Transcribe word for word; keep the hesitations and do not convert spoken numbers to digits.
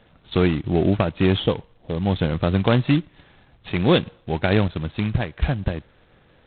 所以我无法接受和陌生人发生关系。请问我该用什么心态看待